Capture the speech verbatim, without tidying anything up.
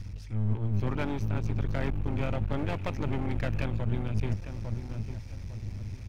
seluruh unsur dan instansi terkait pun diharapkan dapat lebih meningkatkan koordinasi